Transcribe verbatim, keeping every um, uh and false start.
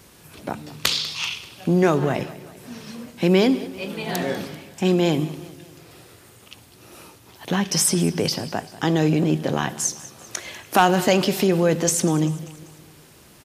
But no way. Amen? Amen. Amen. I'd like to see you better, but I know you need the lights. Father, thank you for your word this morning.